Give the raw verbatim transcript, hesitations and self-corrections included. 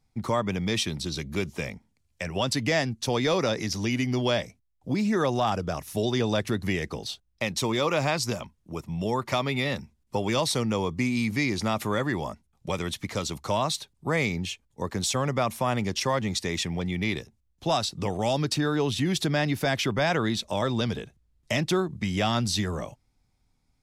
Carbon emissions is a good thing. And once again, Toyota is leading the way. We hear a lot about fully electric vehicles, and Toyota has them, with more coming in. But we also know a B E V is not for everyone, whether it's because of cost, range, or concern about finding a charging station when you need it. Plus, the raw materials used to manufacture batteries are limited. Enter Beyond Zero.